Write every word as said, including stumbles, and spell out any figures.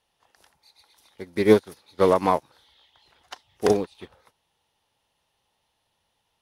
как березу заломал полностью.